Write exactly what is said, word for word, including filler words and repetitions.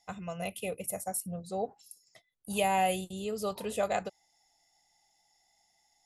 arma, né, que esse assassino usou. E aí os outros jogadores